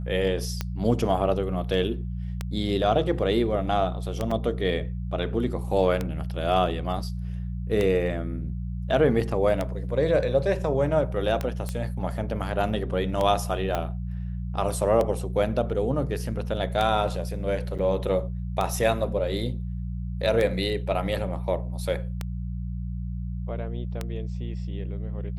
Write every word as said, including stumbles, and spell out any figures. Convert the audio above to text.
es mucho más barato que un hotel. Y la verdad que por ahí, bueno, nada, o sea, yo noto que para el público joven, de nuestra edad y demás, eh, Airbnb está bueno, porque por ahí el el hotel está bueno, pero le da prestaciones como a gente más grande que por ahí no va a salir a, a resolverlo por su cuenta, pero uno que siempre está en la calle haciendo esto, lo otro, paseando por ahí, Airbnb para mí es lo mejor, no sé. Para mí también sí, sí, es lo mejor.